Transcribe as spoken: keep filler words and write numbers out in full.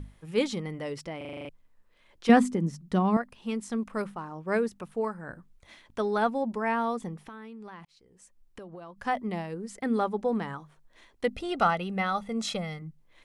vision in those days. Justin's dark, handsome profile rose before her. The level brows and fine lashes, the well-cut nose and lovable mouth, the Peabody mouth and chin.